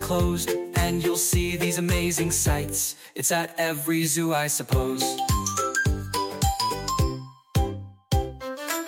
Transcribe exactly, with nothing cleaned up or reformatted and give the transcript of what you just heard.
closed, and you'll see these amazing sights. It's at every zoo, I suppose.